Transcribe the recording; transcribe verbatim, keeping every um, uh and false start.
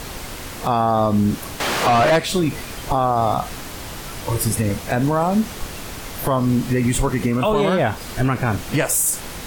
Um, uh, actually, uh, what's his name? Emran from they used to work at Game Informer. Oh yeah, yeah. Emran Khan. Yes.